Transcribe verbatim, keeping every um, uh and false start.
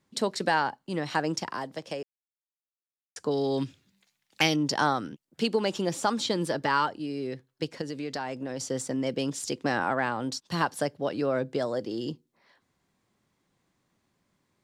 talked about, you know, having to advocate school and um, people making assumptions about you because of your diagnosis and there being stigma around perhaps like what your ability